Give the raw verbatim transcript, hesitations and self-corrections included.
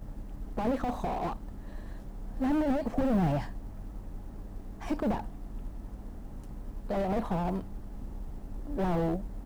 ตอนที่เขาขอแล้วมึงให้กูพูดยังไงอะให้กูแบบเรายังไม่พร้อมเรา